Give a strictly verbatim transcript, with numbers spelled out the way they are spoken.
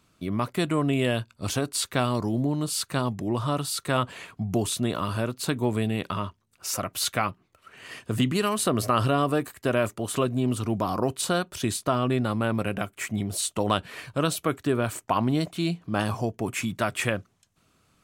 Makedonie, Řecka, Rumunska, Bulharska, Bosny a Hercegoviny a Srbska. Vybíral jsem z nahrávek, které v posledním zhruba roce přistály na mém redakčním stole, respektive v paměti mého počítače.